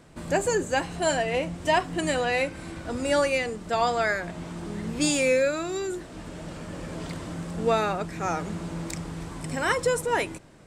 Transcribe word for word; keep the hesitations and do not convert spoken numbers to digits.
This is definitely, definitely a million dollar views. Wow, okay. Can I just like